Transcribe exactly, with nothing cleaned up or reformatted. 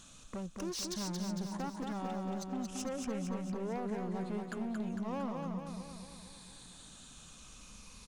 But this time the crocodile was not surfing on the water like a coney long.